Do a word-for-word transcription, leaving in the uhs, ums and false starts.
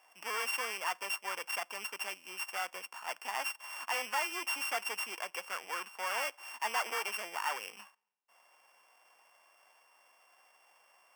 bristling at this word acceptance, which I use throughout this podcast, I invite you to substitute a different word for it, and that word is allowing.